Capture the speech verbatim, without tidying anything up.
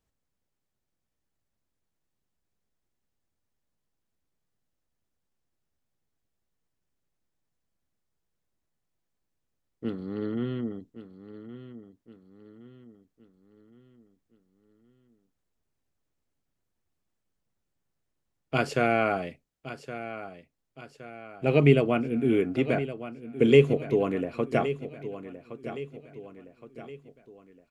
อืมอืมอืมอืมอืมอ่าใช่อ่าใช่อ่าใช่แล้วก็มีรางวัลอื่นๆที่แบบเป็นเลขหกตัวนี่แหละเขาจับ